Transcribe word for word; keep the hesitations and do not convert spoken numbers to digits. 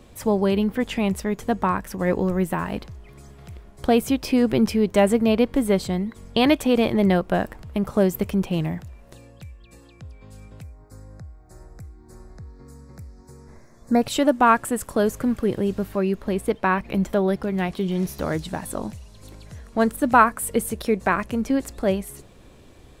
while waiting for transfer to the box where it will reside. Place your tube into a designated position, annotate it in the notebook, and close the container. Make sure the box is closed completely before you place it back into the liquid nitrogen storage vessel. Once the box is secured back into its place,